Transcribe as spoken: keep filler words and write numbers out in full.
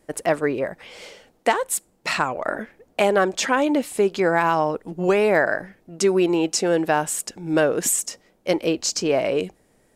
That's every year. That's power. And I'm trying to figure out, where do we need to invest most in H T A?